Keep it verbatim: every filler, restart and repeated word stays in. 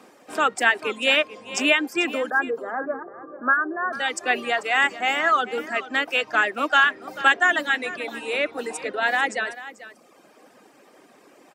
उपचार के लिए जीएमसी डोडा ले जाया गया। मामला दर्ज कर लिया गया है और दुर्घटना के कारणों का पता लगाने के लिए पुलिस के द्वारा जांच